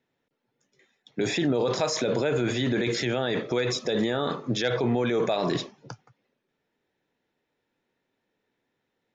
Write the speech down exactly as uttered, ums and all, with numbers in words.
Le film retrace la brève vie de l'écrivain et poète italien Giacomo Leopardi.